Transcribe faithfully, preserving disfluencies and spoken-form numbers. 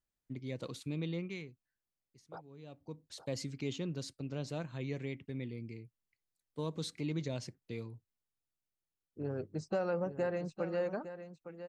किया था उसमें मिलेंगे। इसमें वही आपको स्पेसिफिकेशन दस पंद्रह हजार हाईयर रेट पे मिलेंगे, तो आप उसके लिए भी जा सकते हो। अ, इसका लगभग क्या रेंज पड़ जाएगा?